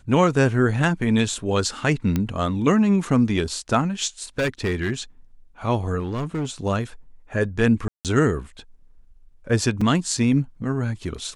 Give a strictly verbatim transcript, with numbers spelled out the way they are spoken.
nor that her happiness was heightened on learning from the astonished spectators how her lover's life had been preserved, as it might seem miraculously.